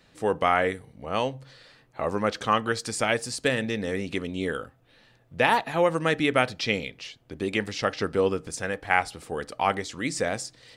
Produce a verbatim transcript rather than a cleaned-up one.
for by, well, however much Congress decides to spend in any given year. That, however, might be about to change. The big infrastructure bill that the Senate passed before its August recess